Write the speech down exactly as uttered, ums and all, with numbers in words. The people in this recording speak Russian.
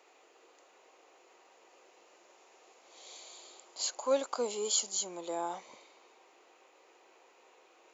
сколько весит земля